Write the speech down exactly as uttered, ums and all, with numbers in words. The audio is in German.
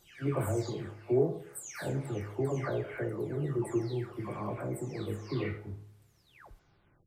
Wie behalte ich vor, einzelne Spurenbausteine ohne Begründung zu bearbeiten oder zu löschen?